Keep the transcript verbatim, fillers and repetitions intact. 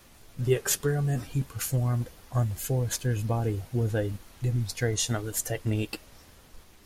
The experiment he performed on Forster's body was a demonstration of this technique.